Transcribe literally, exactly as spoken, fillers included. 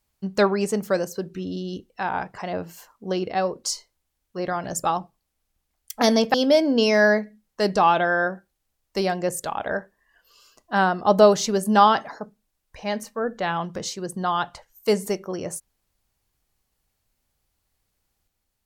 The reason for this would be uh, kind of laid out later on as well. And they came in near the daughter, the youngest daughter, um, although she was not, her pants were down, but she was not physically asleep.